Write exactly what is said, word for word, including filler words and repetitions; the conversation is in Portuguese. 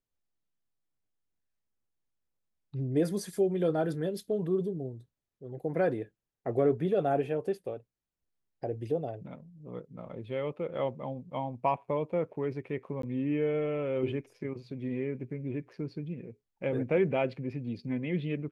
Mesmo se for o milionário menos pão duro do mundo, eu não compraria. Agora, o bilionário já é outra história. O cara é bilionário. Não, não, aí já é outra, é um, é um, é um passo para outra coisa que a economia, é o jeito que você usa o seu dinheiro, depende do jeito que você usa o seu dinheiro. É a É. mentalidade que decide isso, não é nem o dinheiro do